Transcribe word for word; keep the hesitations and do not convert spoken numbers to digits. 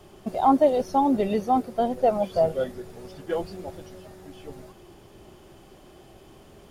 C'est donc intéressant de les encadrer davantage.